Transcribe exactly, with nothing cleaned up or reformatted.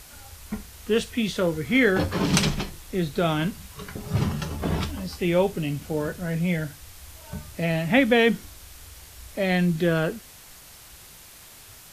this piece over here is done. That's the opening for it right here. And hey, babe. And uh,